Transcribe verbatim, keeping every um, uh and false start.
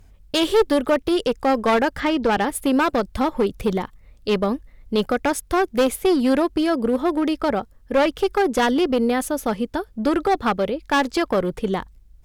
ଏହି ଦୁର୍ଗଟି ଏକ ଗଡ଼଼ଖାଇ ଦ୍ୱାରା ସୀମାବଦ୍ଧ ହୋଇଥିଲା ଏବଂ ନିକଟସ୍ଥ ଦେଶୀ ୟୁରୋପୀୟ ଗୃହଗୁଡ଼ିକର ରୈଖିକ ଜାଲି ବିନ୍ୟାସ ସହିତ ଦୁର୍ଗ ଭାବରେ କାର୍ଯ୍ୟ କରୁଥିଲା ।